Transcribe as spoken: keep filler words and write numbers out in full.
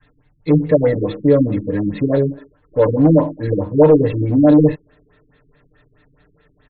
Esta ecuación diferencial formó los bordes lineales